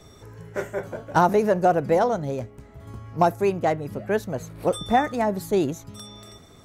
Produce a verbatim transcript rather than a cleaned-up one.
I've even got a bell in here. My friend gave me for Christmas. Well, apparently overseas,